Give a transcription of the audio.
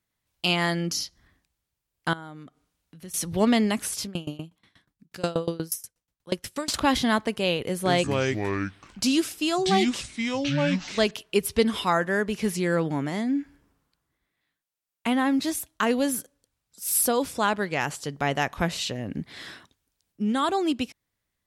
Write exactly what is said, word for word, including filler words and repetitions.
And um, this woman next to me goes, like, the first question out the gate is like, like do you feel do like, you feel like, like it's been harder because you're a woman? And I'm just, I was so flabbergasted by that question. Not only because